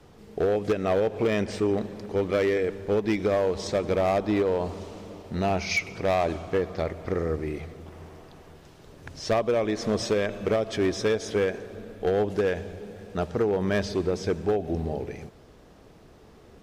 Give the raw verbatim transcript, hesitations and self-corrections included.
ovdje na Oplencu, koga je podigao, sagradio naš kralj Petar Prvi. Sabrali smo se, braćo i sestre, ovdje na prvom mjestu da se Bogu molimo.